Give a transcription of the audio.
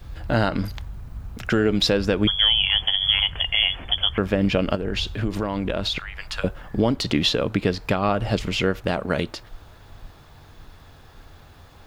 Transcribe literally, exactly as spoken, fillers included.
Um, Grudem says that we revenge on others who've wronged us, or even to want to do so, because God has reserved that right.